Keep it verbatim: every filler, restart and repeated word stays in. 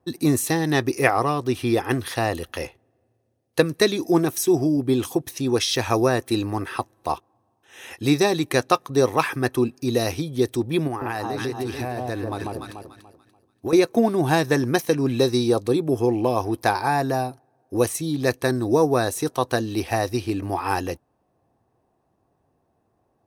الإنسان بإعراضه عن خالقه، تمتلئ نفسه بالخبث والشهوات المنحطة، لذلك تقضي الرحمة الإلهية بمعالجة هذا المرض. ويكون هذا المثل الذي يضربه الله تعالى وسيلة وواسطة لهذه المعالجة.